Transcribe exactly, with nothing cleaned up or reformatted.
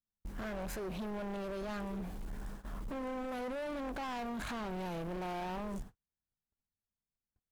อ่านหนังสือพิมพ์วันนี้หรือยังในเรื่องมันกลายเป็นข่าวใหญ่ไปแล้ว